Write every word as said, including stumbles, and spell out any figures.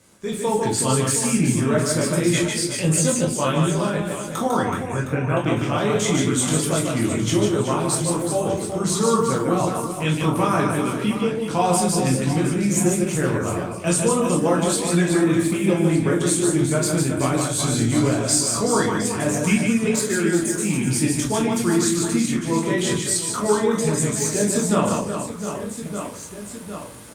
They focus on exceeding your expectations and simplifying your life. Corey has been helping high achievers just like you enjoy their lives more fully, preserve their wealth, and provide for the people, causes, and communities they care about. As one of the largest integrated fee-only registered investment advisors in the U S, Corey has deeply experienced teams in twenty-three strategic locations. Corey has extensive knowledge.